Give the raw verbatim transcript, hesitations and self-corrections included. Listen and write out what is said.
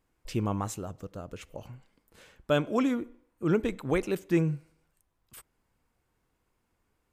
Thema Muscle-Up wird da besprochen. Beim Olympic Weightlifting